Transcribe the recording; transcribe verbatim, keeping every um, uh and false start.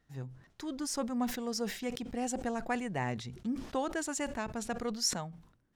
Tudo sob uma filosofia que preza pela qualidade, em todas as etapas da produção.